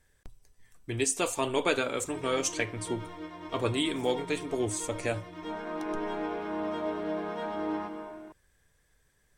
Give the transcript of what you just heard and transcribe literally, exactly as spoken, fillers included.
Minister fahren nur bei der Eröffnung neuer Strecken Zug, aber nie im morgendlichen Berufsverkehr.